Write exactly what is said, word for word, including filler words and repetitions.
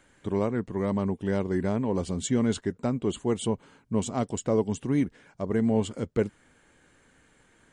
controlar el programa nuclear de Irán o las sanciones que tanto esfuerzo nos ha costado construir. Habremos eh, perdido